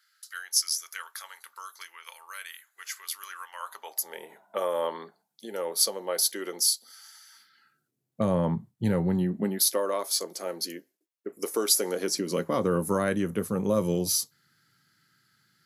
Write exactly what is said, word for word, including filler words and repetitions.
experiences that they were coming to Berkeley with already, which was really remarkable to me. Um, you know, some of my students, um, you know, when you when you start off, sometimes you the first thing that hits you is like, wow, there are a variety of different levels